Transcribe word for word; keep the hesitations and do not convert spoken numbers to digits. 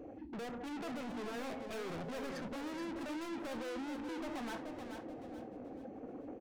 doscientos veintinueve euros, lo que supone un incremento de un cinco coma